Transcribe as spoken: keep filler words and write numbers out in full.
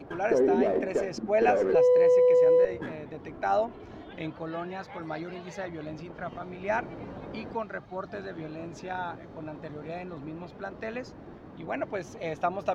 Está en trece escuelas, las trece que se han de, eh, detectado en colonias con mayor índice de violencia intrafamiliar y con reportes de violencia con anterioridad en los mismos planteles. Y bueno, pues eh, estamos también